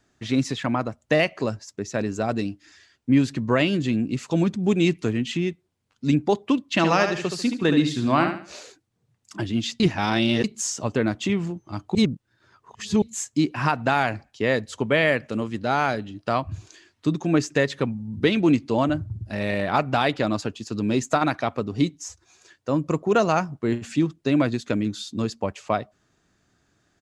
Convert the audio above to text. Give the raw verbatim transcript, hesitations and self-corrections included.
agência chamada Tecla, especializada em music branding, e ficou muito bonito. A gente limpou tudo que tinha, tinha lá e deixou, deixou cinco playlists no ar. A gente tem Hits, alternativo, e Radar, que é descoberta, novidade e tal. Tudo com uma estética bem bonitona. É, a Dai, que é a nossa artista do mês, está na capa do Hits. Então procura lá o perfil, tem Mais Disco que Amigos no Spotify.